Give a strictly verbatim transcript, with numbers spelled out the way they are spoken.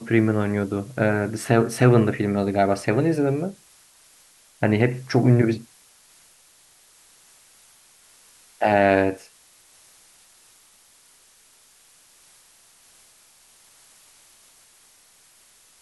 Freeman oynuyordu. Ee, The Sev- Seven'dı filmin adı galiba. Seven izledin mi? Hani hep çok ünlü bir... Evet.